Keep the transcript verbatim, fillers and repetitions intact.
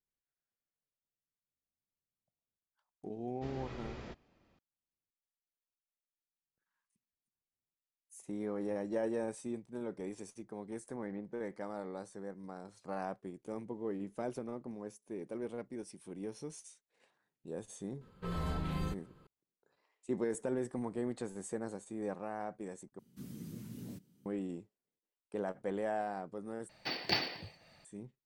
Oh, ajá. Sí, oye, ya, ya, ya, sí entiendo lo que dices, sí, como que este movimiento de cámara lo hace ver más rápido y todo un poco y falso, ¿no? Como este, tal vez rápidos y furiosos, ya sí. Sí, sí, pues tal vez como que hay muchas escenas así de rápidas y como muy, que la pelea, pues no es, sí.